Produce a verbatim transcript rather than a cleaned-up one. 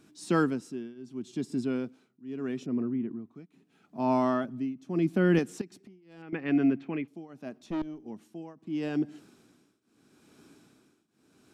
services, which just as a reiteration, I'm going to read it real quick, are the twenty-third at six p.m. and then the twenty-fourth at two or four p.m.